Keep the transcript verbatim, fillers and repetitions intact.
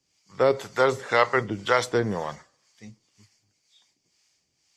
That doesn't happen to just anyone.